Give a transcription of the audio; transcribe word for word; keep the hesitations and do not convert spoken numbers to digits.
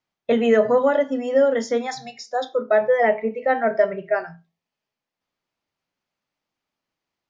El videojuego ha recibido reseñas mixtas por parte de la crítica norteamericana.